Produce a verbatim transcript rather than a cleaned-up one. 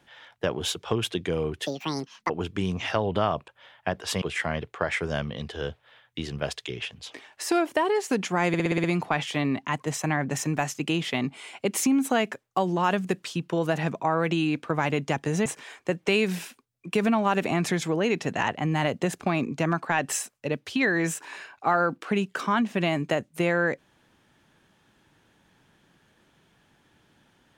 that was supposed to go to Ukraine, but was being held up at the same time was trying to pressure them into these investigations. So if that is the driving question at the center of this investigation, it seems like a lot of the people that have already provided depositions, that they've given a lot of answers related to that, and that at this point, Democrats, it appears, are pretty confident that they're